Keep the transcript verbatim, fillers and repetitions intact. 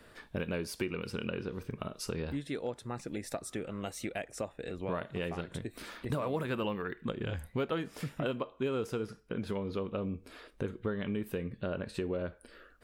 and it knows speed limits and it knows everything like that. So yeah, usually it automatically starts to do it unless you X off it as well. Right? Yeah, exactly. If, if no, I want to go the longer route. Like yeah, but, I mean, uh, but the other so there's an interesting one as well. Um, they're bringing out a new thing uh, next year where